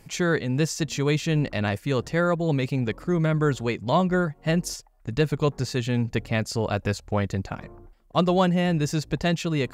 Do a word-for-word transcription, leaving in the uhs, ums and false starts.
in this situation, and I feel terrible making the crew members wait longer, hence the difficult decision to cancel at this point in time. On the one hand, this is potentially a